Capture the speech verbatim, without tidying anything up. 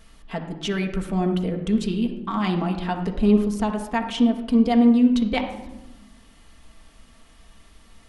Had the jury performed their duty, I might have the painful satisfaction of condemning you to death.